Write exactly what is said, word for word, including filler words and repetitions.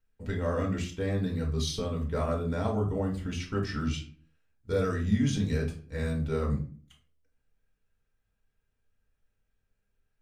our understanding of the Son of God, and now we're going through scriptures that are using it, and um,